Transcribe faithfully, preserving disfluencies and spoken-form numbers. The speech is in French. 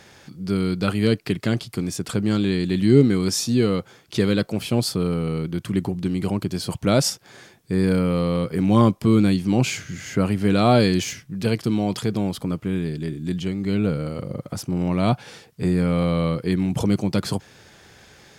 de, d'arriver avec quelqu'un qui connaissait très bien les, les lieux, mais aussi euh, qui avait la confiance euh, de tous les groupes de migrants qui étaient sur place. Et, euh, et moi, un peu naïvement, je, je suis arrivé là et je suis directement entré dans ce qu'on appelait les, les, les jungles euh, à ce moment-là. Et, euh, et mon premier contact sur